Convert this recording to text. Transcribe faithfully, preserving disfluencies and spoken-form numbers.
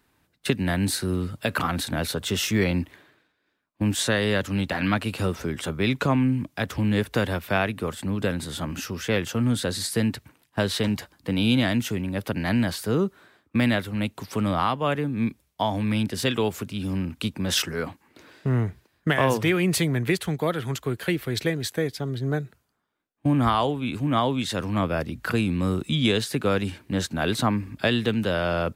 til den anden side af grænsen, altså til Syrien. Hun sagde, at hun i Danmark ikke havde følt sig velkommen, at hun efter at have færdiggjort sin uddannelse som social sundhedsassistent havde sendt den ene ansøgning efter den anden afsted, men at hun ikke kunne få noget arbejde, og hun mente selv over, fordi hun gik med slør. Mm. Men og, altså, det er jo en ting, men vidste hun godt, at hun skulle i krig for Islamisk Stat sammen med sin mand? Hun, har afvis, hun afviser, at hun har været i krig med I S, det gør de næsten alle sammen. Alle dem, der